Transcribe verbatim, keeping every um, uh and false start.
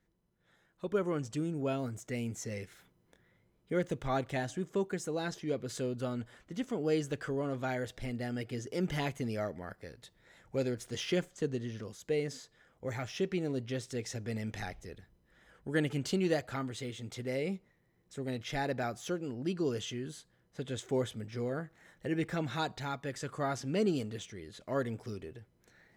Hope everyone's doing well and staying safe. Here at the podcast, we've focused the last few episodes on the different ways the coronavirus pandemic is impacting the art market, whether it's the shift to the digital space or how shipping and logistics have been impacted. We're going to continue that conversation today, so we're going to chat about certain legal issues, such as force majeure, that have become hot topics across many industries, art included.